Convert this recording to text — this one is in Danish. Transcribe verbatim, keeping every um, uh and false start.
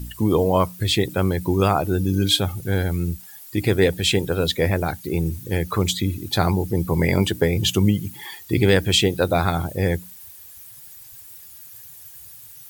ud over patienter med godartede lidelser. Øh, det kan være patienter, der skal have lagt en øh, kunstig tarmåbning på maven tilbage, en stomi. Det kan være patienter, der har øh,